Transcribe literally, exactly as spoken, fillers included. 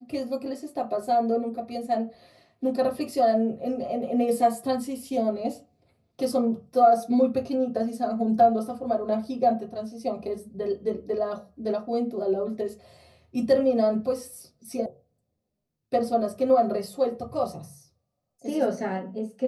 qué es lo que les está pasando, nunca piensan, nunca reflexionan en, en- en esas transiciones que son todas muy pequeñitas y se van juntando hasta formar una gigante transición que es del- del- de, la, de la juventud a la adultez y terminan pues siendo personas que no han resuelto cosas. Ese Sí, o es, sea, es que